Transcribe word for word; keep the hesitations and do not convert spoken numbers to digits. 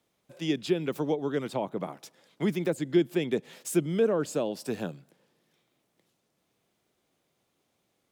the agenda for what we're going to talk about. We think that's a good thing, to submit ourselves to him.